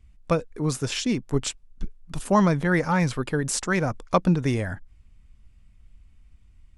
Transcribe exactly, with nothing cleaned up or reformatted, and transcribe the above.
but it was the sheep which, before my very eyes, were carried straight up, up into the air.